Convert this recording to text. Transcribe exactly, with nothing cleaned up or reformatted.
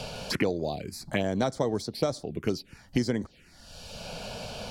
skill-wise. And that's why we're successful, because he's an